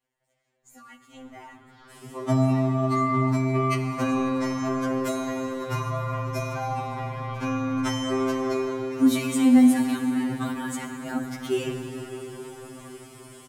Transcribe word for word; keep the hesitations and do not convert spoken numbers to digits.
So I came back. 우주의 생활 성형을 언어 장벽 특히